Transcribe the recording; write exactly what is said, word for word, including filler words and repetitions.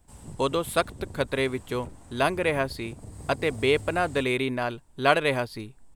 ਉਦੋਂ ਸਖ਼ਤ ਖ਼ਤਰੇ ਵਿਚੋਂ ਲੰਘ ਰਿਹਾ ਸੀ ਅਤੇ ਬੇਪਨਾਹ ਦਲੇਰੀ ਨਾਲ ਲੜ ਰਿਹਾ ਸੀ.